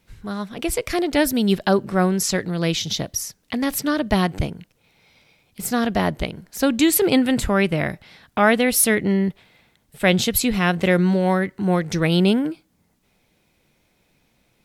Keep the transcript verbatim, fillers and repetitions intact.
well, I guess it kind of does mean you've outgrown certain relationships. And that's not a bad thing. It's not a bad thing. So do some inventory there. Are there certain friendships you have that are more, more draining?